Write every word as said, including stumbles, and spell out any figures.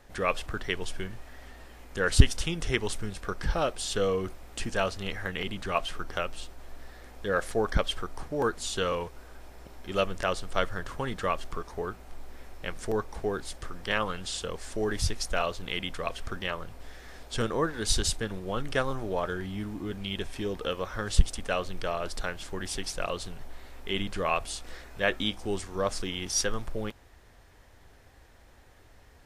drops per tablespoon. There are sixteen tablespoons per cup, so two thousand eight hundred eighty drops per cups. There are four cups per quart, so eleven thousand five hundred twenty drops per quart. And four quarts per gallon, so forty-six thousand eighty drops per gallon. So in order to suspend one gallon of water, you would need a field of one hundred sixty thousand gauze times forty-six thousand eighty drops. That equals roughly seven point